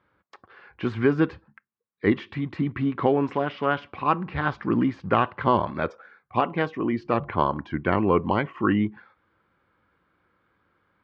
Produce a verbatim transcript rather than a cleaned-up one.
just visit http colon slash slash podcastrelease.com. That's podcastrelease dot com to download my free